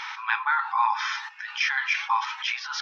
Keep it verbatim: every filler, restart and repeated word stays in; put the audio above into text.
member of the Church of Jesus